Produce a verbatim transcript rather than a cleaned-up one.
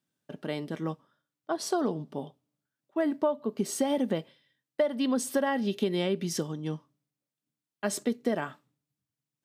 per prenderlo, ma solo un po', quel poco che serve per dimostrargli che ne hai bisogno. Aspetterà.